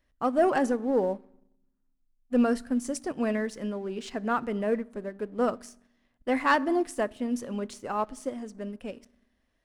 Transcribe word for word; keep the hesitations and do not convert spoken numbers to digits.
Although, as a rule, the most consistent winners in the leash have not been noted for their good looks, there have been exceptions in which the opposite has been the case.